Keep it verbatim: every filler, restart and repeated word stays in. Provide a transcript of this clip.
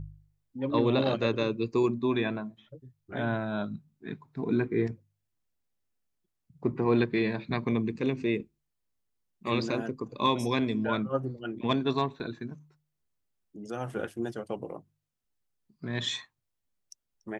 يا ابني او ما لا، هو. ده ده ده دور دوري انا مش. آه كنت هقول لك ايه كنت هقول لك ايه احنا كنا بنتكلم في ايه؟ او انا سألتك، ال- كنت اه مغني الممثل مغني راجل مغني. المغني ده ظهر في الالفينات. ظهر في الألفينات يعتبر اه. ماشي.